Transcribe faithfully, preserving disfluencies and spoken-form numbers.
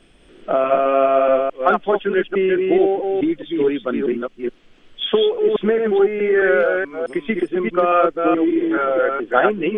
Unfortunately वो lead story बन गई। सो उसमें कोई किसी किस्म का कोई डिजाइन नहीं